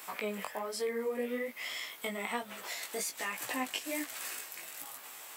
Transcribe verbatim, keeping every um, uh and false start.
fucking closet or whatever, and I have this backpack here.